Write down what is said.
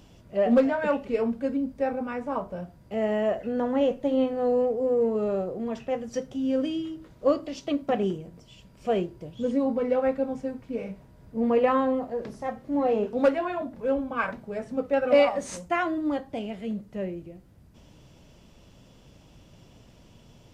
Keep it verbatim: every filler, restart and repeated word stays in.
Uh, o malhão é o quê? É um bocadinho de terra mais alta? Uh, não é, tem uh, uh, umas pedras aqui e ali, outras têm paredes feitas. Mas o malhão é que eu não sei o que é. O malhão, uh, sabe como é? O malhão é um, é um marco, é assim uma pedra uh, alta. Está uma terra inteira.